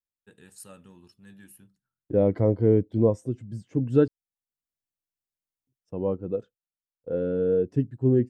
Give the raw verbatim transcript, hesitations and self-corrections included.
E- Efsane olur. Ne diyorsun? Ya kanka evet dün aslında çok, biz çok güzel sabaha kadar. Ee, tek bir konu